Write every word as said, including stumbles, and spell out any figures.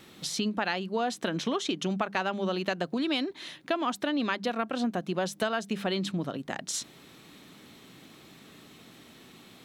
cinc paraigües translúcids, un per cada modalitat d'acolliment, que mostren imatges representatives de les diferents modalitats.